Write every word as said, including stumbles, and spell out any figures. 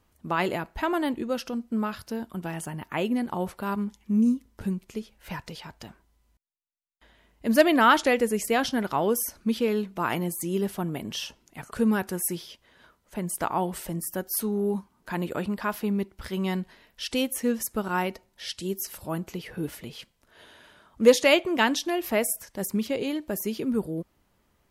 weil er permanent Überstunden machte und weil er seine eigenen Aufgaben nie pünktlich fertig hatte. Im Seminar stellte sich sehr schnell raus, Michael war eine Seele von Mensch. Er kümmerte sich, Fenster auf, Fenster zu, kann ich euch einen Kaffee mitbringen, stets hilfsbereit, stets freundlich, höflich. Und wir stellten ganz schnell fest, dass Michael bei sich im Büro